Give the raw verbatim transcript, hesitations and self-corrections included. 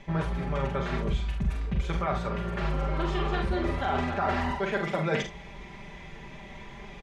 męskich mają wrażliwość. Przepraszam. To się czasem zdarza. Tak, to się jakoś tam leci.